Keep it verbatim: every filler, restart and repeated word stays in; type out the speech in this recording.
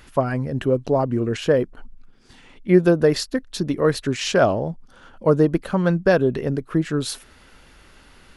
solidifying into a globular shape. Either they stick to the oyster's shell, or they become embedded in the creature's